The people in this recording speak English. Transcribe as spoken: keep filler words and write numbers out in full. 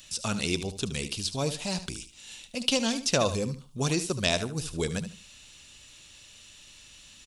is unable to make his wife happy. And can I tell him what is the matter with women?